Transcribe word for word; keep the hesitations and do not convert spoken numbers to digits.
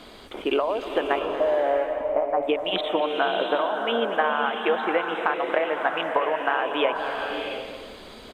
ψηλός, να, είναι, να γεμίσουν δρόμοι να, και όσοι δεν είχαν ομπρέλες να μην μπορούν να διαγγείλουν.